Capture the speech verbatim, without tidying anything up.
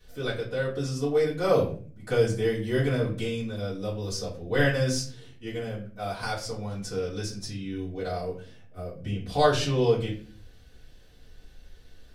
I feel like a therapist is the way to go because they're, you're going to gain a level of self-awareness. You're going to uh, have someone to listen to you without uh, being partial. Again,